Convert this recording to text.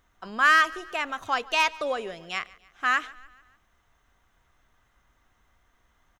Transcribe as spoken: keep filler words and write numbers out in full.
อาม่าที่แกมาคอยแก้ตัวอยู่อย่างเงี้ยฮะ